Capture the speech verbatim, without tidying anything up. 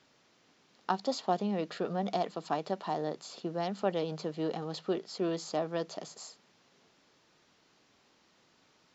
after spotting a recruitment ad for fighter pilots he went for the interview and was put through several tests